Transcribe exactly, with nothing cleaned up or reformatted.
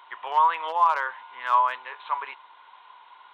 You're boiling water, you know, and somebody